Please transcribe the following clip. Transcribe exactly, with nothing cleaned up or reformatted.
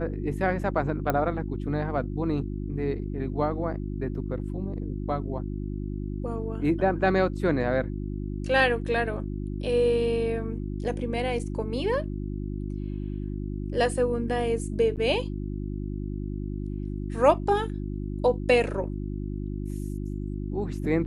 esa, esa pas- palabra la escuché una vez a Bad Bunny, de el guagua de tu perfume, el guagua. Guagua. Y da- dame opciones, a ver. Claro, claro. Eh, la primera es comida, la segunda es bebé, ropa o perro. Uy, estoy